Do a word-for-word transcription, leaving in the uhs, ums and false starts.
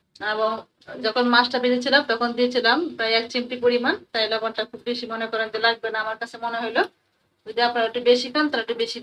এবং যখন মাছটা ভেজেছিলাম তখন দিয়েছিলাম প্রায় এক চিমটি পরিমাণ, তাই লবণটা খুব বেশি মনে করেন যে লাগবে না আমার কাছে মনে হলো। যদি আপনারা একটু বেশি খান তাহলে একটু বেশি